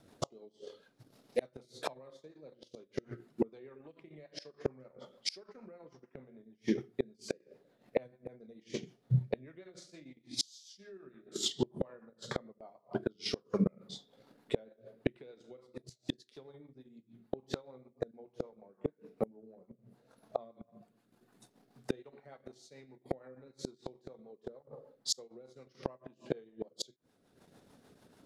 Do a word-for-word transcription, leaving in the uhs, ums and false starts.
bills at the Colorado State Legislature where they are looking at short-term rentals. Short-term rentals are becoming an issue in the state and, and the nation. And you're going to see serious requirements come about because of short-term rentals. Okay? Because what it's, it's killing the hotel and, and motel market, number one. Um, they don't have the same requirements as hotel motel. So residential properties pay what,